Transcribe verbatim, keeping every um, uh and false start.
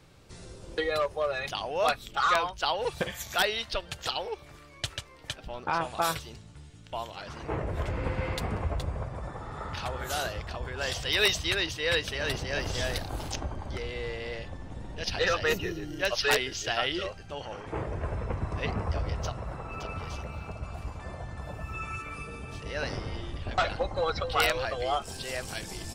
我幫你走啊！繼續走，繼續走。放放埋先，放埋先。扣血啦你，扣血啦你，死你死你死你死你死你死你！耶！一齊死，一齊死都好。誒，有嘢執，執嘢先。死你！係咪啊？J M 喺邊 ？J M 喺邊？